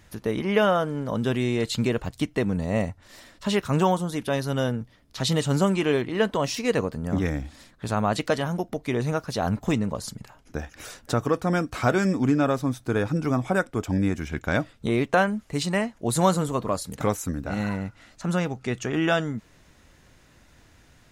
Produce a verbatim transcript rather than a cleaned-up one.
때 일 년 언저리의 징계를 받기 때문에 사실 강정호 선수 입장에서는 자신의 전성기를 일 년 동안 쉬게 되거든요. 예. 그래서 아마 아직까지는 한국 복귀를 생각하지 않고 있는 것 같습니다. 네. 자, 그렇다면 다른 우리나라 선수들의 한 주간 활약도 정리해 주실까요? 예, 일단 대신에 오승환 선수가 돌아왔습니다. 그렇습니다. 예, 삼성에 복귀했죠. 일 년